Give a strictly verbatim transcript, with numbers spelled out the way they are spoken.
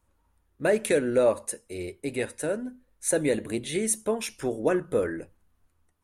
Michael Lort et Egerton, Samuel Brydges penche pour Walpole.